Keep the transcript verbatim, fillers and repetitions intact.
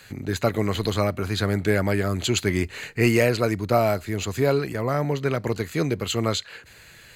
de estar con nosotros ahora precisamente Amaia Antxustegui. Ella es la diputada de Acción Social y hablábamos de la protección de personas